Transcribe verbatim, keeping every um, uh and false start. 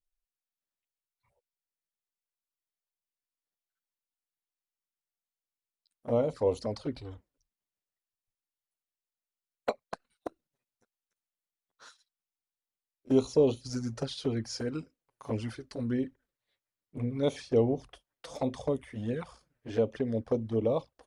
Ouais, faut rajouter un truc là. Hier soir, je faisais des tâches sur Excel. Quand j'ai fait tomber neuf yaourts, trente-trois cuillères, j'ai appelé mon pote Dollar